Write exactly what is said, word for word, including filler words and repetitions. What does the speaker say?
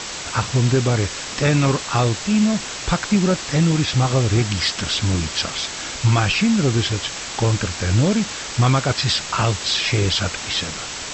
ახლომდებარე ტენორ ალპინო ფაქტიურად ტენორის მაღალ რეგისტრს მოიცავს. მაშინ, როდესაც კონტრტენორი მამაკაცის ალტს შეესატკისება.